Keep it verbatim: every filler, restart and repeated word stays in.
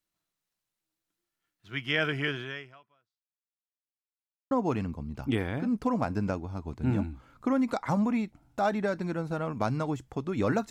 As we gather here today, help us. 끊어버리는 겁니다. 예. 끊도록 만든다고 하거든요. 음. 그러니까 아무리 딸이라든가 이런 사람을 만나고 싶어도 연락처